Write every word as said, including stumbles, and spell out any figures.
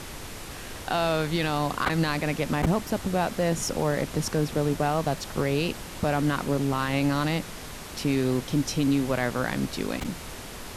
of, you know, I'm not going to get my hopes up about this, or if this goes really well, that's great, but I'm not relying on it to continue whatever I'm doing.